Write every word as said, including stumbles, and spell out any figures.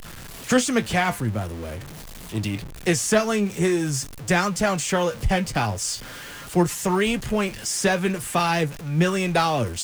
Christian McCaffrey, by the way, indeed, is selling his downtown Charlotte penthouse for three point seven five million dollars.